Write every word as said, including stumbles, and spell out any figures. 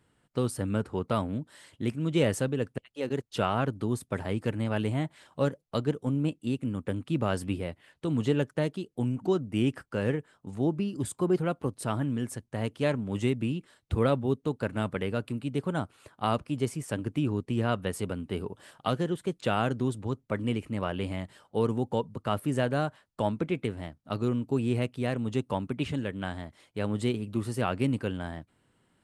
तो सहमत होता हूँ। लेकिन मुझे ऐसा भी लगता है कि अगर चार दोस्त पढ़ाई करने वाले हैं और अगर उनमें एक नौटंकीबाज भी है, तो मुझे लगता है कि उनको देखकर वो भी उसको भी थोड़ा प्रोत्साहन मिल सकता है कि यार मुझे भी थोड़ा बहुत तो करना पड़ेगा। क्योंकि देखो ना, आपकी जैसी संगति होती है आप वैसे बनते हो। अगर उसके चार दोस्त बहुत पढ़ने लिखने वाले हैं और वो काफ़ी ज़्यादा कॉम्पिटिटिव हैं, अगर उनको ये है कि यार मुझे कंपटीशन लड़ना है या मुझे एक दूसरे से आगे निकलना है,